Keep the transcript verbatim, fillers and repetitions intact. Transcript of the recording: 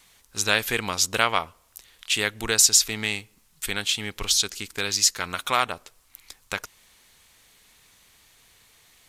zda je firma zdravá, či jak bude se svými finančními prostředky, které získá, nakládat, tak